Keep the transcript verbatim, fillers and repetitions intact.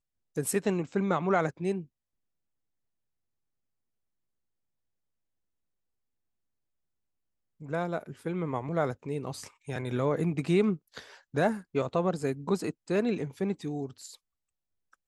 انت نسيت ان الفيلم معمول على اتنين. لا لا، الفيلم معمول على اتنين اصلا، يعني اللي هو اند جيم ده يعتبر زي الجزء التاني الانفينيتي ووردز.